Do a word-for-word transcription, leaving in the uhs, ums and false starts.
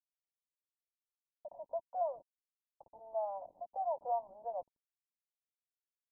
조금 뭔가 실제로 그런 문제는 없